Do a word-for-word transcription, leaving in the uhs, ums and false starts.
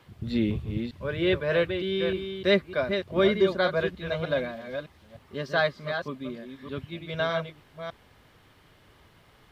जी। और ये वैरायटी देखकर कोई दूसरा वैरायटी नहीं लगाया, ऐसा इसमें खूबी है जो कि बिना